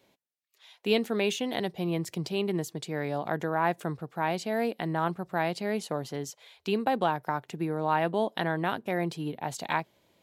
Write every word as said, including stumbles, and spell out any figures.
The information and opinions contained in this material are derived from proprietary and non-proprietary sources deemed by BlackRock to be reliable and are not guaranteed as to accuracy.